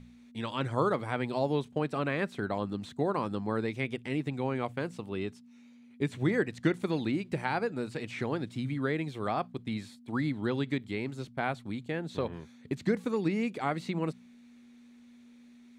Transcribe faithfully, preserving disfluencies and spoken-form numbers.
you know, unheard of, having all those points unanswered on them, scored on them, where they can't get anything going offensively. It's it's weird. It's good for the league to have it, and it's showing the T V ratings are up with these three really good games this past weekend. So mm-hmm. it's good for the league. Obviously, you want to